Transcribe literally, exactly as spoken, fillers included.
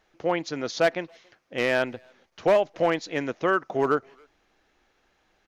points in the second and twelve points in the third quarter.